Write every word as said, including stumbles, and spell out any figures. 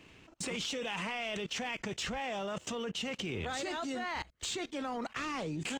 They should have had a tractor trailer full of chickens. Right chicken, out back. Chicken on ice.